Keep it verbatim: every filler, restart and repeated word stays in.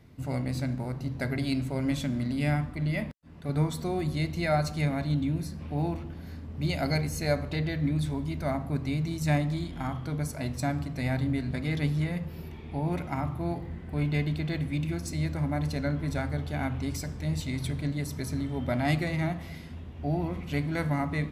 Information बहुत ही तगड़ी information मिली है आपके लिए। तो दोस्तों ये थी आज की हमारी न्यूज़, और भी अगर इससे अपडेटेड न्यूज़ होगी तो आपको दे दी जाएगी। आप तो बस एग्ज़ाम की तैयारी में लगे रहिए, और आपको कोई डेडिकेटेड वीडियोस चाहिए तो हमारे चैनल पे जाकर के आप देख सकते हैं। सी एच ओ के लिए स्पेशली वो बनाए गए हैं, और रेगुलर वहाँ पे